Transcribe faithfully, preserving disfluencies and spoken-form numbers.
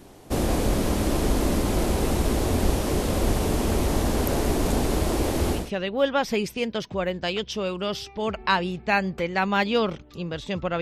De Huelva, seiscientos cuarenta y ocho euros por habitante, la mayor inversión por habitante